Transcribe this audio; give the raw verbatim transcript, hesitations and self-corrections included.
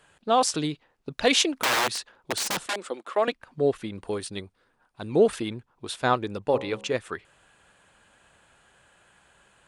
Lastly, the patient Graves was suffering from chronic morphine poisoning, and morphine was found in the body of Jeffrey.